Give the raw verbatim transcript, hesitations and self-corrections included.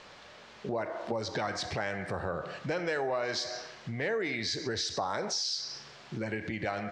what was God's plan for her. Then there was Mary's response, let it be done